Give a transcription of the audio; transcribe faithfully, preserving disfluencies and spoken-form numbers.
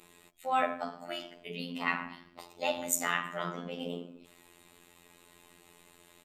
For a quick recap, let me start from the beginning.